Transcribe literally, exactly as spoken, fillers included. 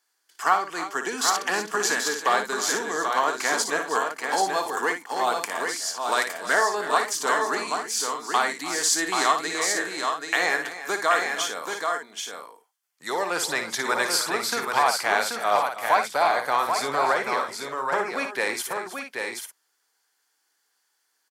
Proudly produced and presented by the Zoomer Podcast Network, home of great podcasts like Marilyn Lightstone Reads, Idea City on the Air, and The Garden Show. You're listening to an exclusive podcast of Fight Back on Zoomer Radio. Heard weekdays, heard weekdays.